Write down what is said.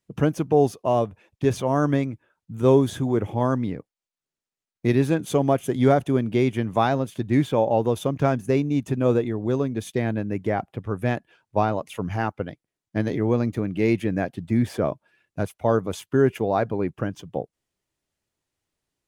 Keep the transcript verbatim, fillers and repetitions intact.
the principles of disarming those who would harm you. It isn't so much that you have to engage in violence to do so, although sometimes they need to know that you're willing to stand in the gap to prevent violence from happening and that you're willing to engage in that to do so. That's part of a spiritual, I believe, principle.